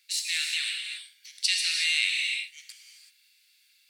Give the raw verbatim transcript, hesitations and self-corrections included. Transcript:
신혜연이요. 국제사회에